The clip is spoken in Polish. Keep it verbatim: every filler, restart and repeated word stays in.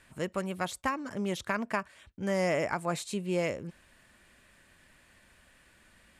ponieważ tam mieszkanka, a właściwie